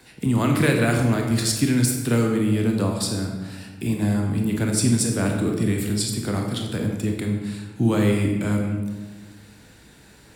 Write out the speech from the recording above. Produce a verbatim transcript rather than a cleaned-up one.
En Johan kry dit reg om like, die geskiedenis te trou met die hedendaagse en, um, en jy kan dit sien in sy werk ook, die references, die karakters wat hy inteken, hoe hy um,